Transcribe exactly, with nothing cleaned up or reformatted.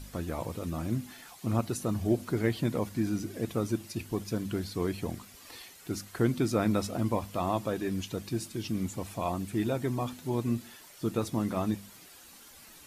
war ja oder nein, und hat es dann hochgerechnet auf diese etwa siebzig Prozent Durchseuchung. Das könnte sein, dass einfach da bei den statistischen Verfahren Fehler gemacht wurden, sodass man gar nicht